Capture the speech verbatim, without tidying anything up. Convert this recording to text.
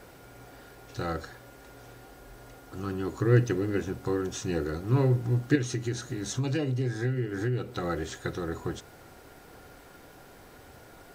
Так. Оно не укроете, вымерзнет по уровню снега. Ну, персики, смотря где живет товарищ, который хочет.